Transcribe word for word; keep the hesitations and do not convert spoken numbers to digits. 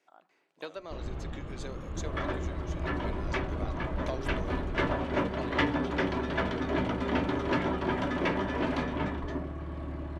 Joo, tämä oli sitten se, se seuraava kysymys, että mennään sitten vähän taustoihin.